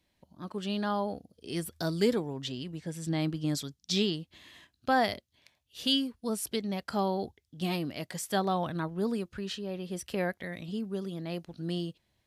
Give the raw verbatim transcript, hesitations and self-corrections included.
Uncle Gino is a literal G because his name begins with G, but he was spitting that cold game at Costello, and I really appreciated his character, and he really enabled me